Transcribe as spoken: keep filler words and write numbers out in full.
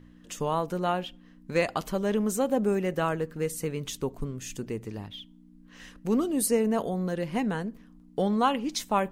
Çoğaldılar ve atalarımıza da böyle darlık ve sevinç dokunmuştu dediler. Bunun üzerine onları hemen onlar hiç fark